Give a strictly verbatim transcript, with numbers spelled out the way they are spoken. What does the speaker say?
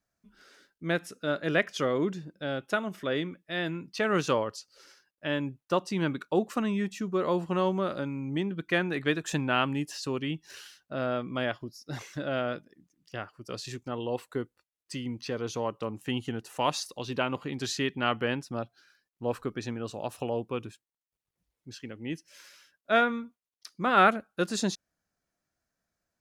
met uh, Electrode, uh, Talonflame en Charizard. En dat team heb ik ook van een YouTuber overgenomen. Een minder bekende, ik weet ook zijn naam niet, sorry. Uh, maar ja, goed. uh, ja, goed. Als je zoekt naar Love Cup Team Charizard, dan vind je het vast. Als je daar nog geïnteresseerd naar bent. Maar Love Cup is inmiddels al afgelopen, dus misschien ook niet. Um, maar het is een